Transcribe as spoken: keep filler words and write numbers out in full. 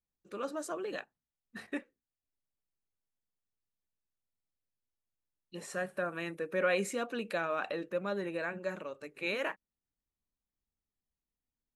¿Tú los vas a obligar? Exactamente, pero ahí se aplicaba el tema del gran garrote, que era